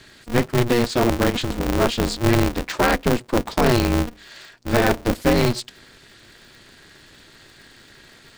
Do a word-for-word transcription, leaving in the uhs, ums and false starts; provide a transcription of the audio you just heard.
Victory Day celebrations when Russia's many detractors proclaimed that the phased